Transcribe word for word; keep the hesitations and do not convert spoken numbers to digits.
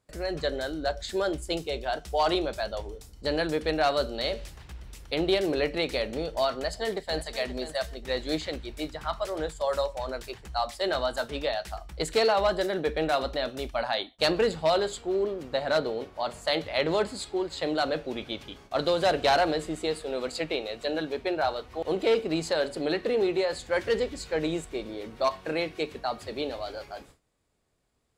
General Lakshman Singh के घर पौड़ी में पैदा हुए। जनरल बिपिन रावत ने इंडियन मिलिट्री एकेडमी और नेशनल डिफेंस एकेडमी से अपनी ग्रेजुएशन की थी, जहां पर उन्हें सॉर्ड ऑफ ऑनर के खिताब से नवाजा भी गया था। इसके अलावा जनरल बिपिन रावत ने अपनी पढ़ाई कैम्ब्रिज हॉल स्कूल देहरादून और सेंट एडवर्ड्स स्कूल शिमला में पूरी की थी और दो हज़ार ग्यारह में सीसीएस यूनिवर्सिटी ने जनरल बिपिन रावत को उनके एक research military media strategic studies के लिए डॉक्टरेट के खिताब से भी नवाजा था।